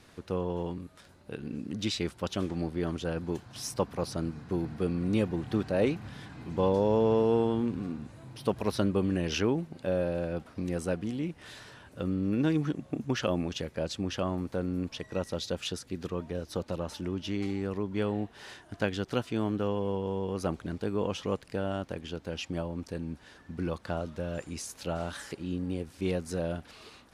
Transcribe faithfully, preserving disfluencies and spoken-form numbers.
To dzisiaj w pociągu mówiłem, że był sto procent byłbym nie był tutaj, bo sto procent bym nie żył, e, mnie zabili. No i musiałem uciekać, musiałem ten przekraczać te wszystkie drogi, co teraz ludzie robią. Także trafiłem do zamkniętego ośrodka, także też miałem ten blokadę i strach i niewiedzę.